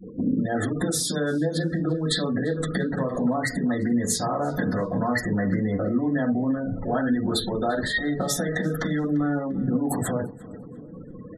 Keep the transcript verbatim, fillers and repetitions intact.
ne ajută să mergem pe drumul cel drept pentru a cunoaște mai bine țara, pentru a cunoaște mai bine lumea bună, oamenii gospodari și asta e, cred că e un, un lucru foarte